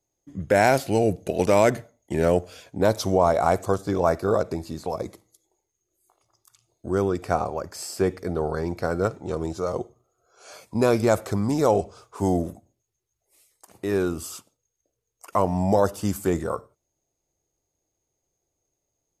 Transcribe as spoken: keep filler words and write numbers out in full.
badass little bulldog, you know, and that's why I personally like her. I think she's like really kind of like sick in the ring, kind of, you know what I mean? So now you have Kamille, who is a marquee figure.